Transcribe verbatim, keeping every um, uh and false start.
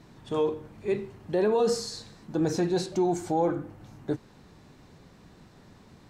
So it delivers the messages to four